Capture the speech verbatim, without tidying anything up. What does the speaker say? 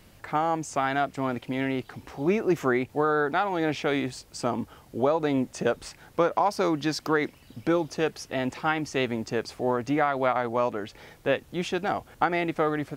Come sign up, join the community, completely free. We're not only going to show you some welding tips, but also just great build tips and time-saving tips for D I Y welders that you should know. I'm Andy Fogarty